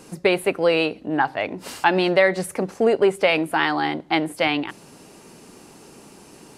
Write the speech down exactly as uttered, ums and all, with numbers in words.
Basically nothing. I mean, they're just completely staying silent and staying